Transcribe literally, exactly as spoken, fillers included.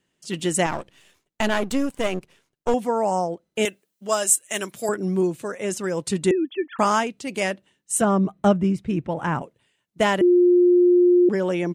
messages out. And I do think overall it was an important move for Israel to do, to try to get some of these people out. That is really important.